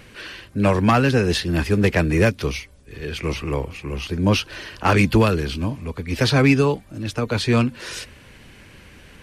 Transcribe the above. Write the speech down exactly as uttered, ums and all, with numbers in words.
normales de designación de candidatos. Es los, los, los ritmos habituales, ¿no? Lo que quizás ha habido en esta ocasión